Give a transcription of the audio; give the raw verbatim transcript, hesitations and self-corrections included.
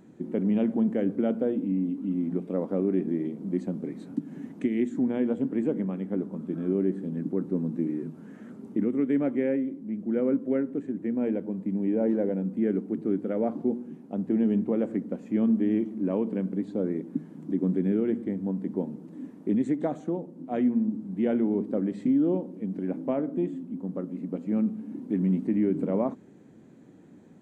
Terminal Cuenca del Plata y, y los trabajadores de, de esa empresa, que es una de las empresas que maneja los contenedores en el puerto de Montevideo. El otro tema que hay vinculado al puerto es el tema de la continuidad y la garantía de los puestos de trabajo ante una eventual afectación de la otra empresa de, de contenedores, que es Montecom. En ese caso hay un diálogo establecido entre las partes y con participación del Ministerio de Trabajo.